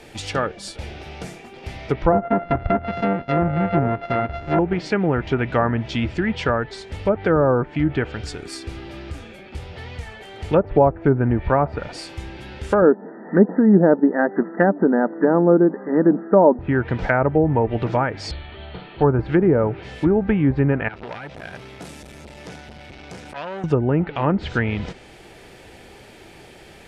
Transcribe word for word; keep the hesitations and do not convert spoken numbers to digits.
these charts. The process of purchasing and using the charts will be similar to the Garmin G three charts, but there are a few differences. Let's walk through the new process. First, make sure you have the Active Captain app downloaded and installed to your compatible mobile device. For this video, we will be using an Apple iPad. Follow the link on screen